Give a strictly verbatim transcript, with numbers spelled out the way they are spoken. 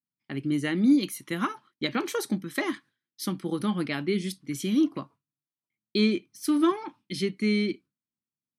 avec mes amis, et cetera. Il y a plein de choses qu'on peut faire sans pour autant regarder juste des séries, quoi. Et souvent, j'étais